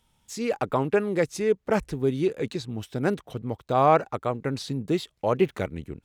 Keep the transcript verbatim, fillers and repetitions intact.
C A accountant گژھہِ پرٛٮ۪تھ ؤرۍ أکس مستند خۄد مۄختار اکاونٹنٹ سٕنٛدِ دٔسۍ آڈٹ کرنہٕ ین۔